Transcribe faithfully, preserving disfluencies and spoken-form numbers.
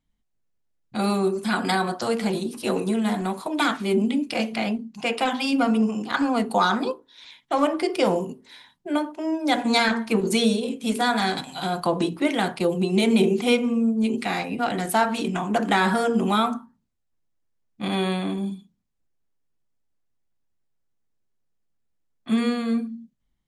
Ừ, thảo nào mà tôi thấy kiểu như là nó không đạt đến đến cái cái cái cà ri mà mình ăn ngoài quán ấy. Nó vẫn cứ kiểu nó cứ nhạt nhạt kiểu gì ấy. Thì ra là ờ, có bí quyết là kiểu mình nên nếm thêm những cái gọi là gia vị nó đậm đà hơn đúng không? Ừ. Ừ.